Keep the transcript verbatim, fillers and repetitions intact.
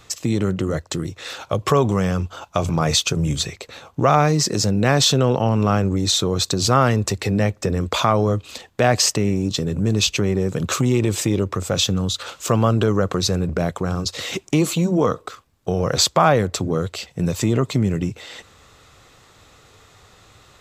Theater Directory, a program of Maestra Music. Rise is a national online resource designed to connect and empower backstage and administrative and creative theater professionals from underrepresented backgrounds. If you work or aspire to work in the theater community,